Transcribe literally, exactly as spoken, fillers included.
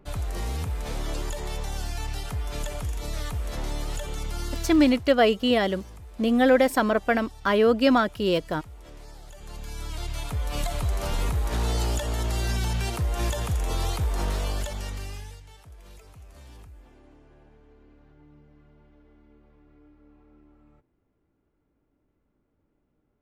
കുറച്ച് മിനിറ്റ് വൈകിയാലും നിങ്ങളുടെ സമർപ്പണം അയോഗ്യമാക്കിയേക്കാം.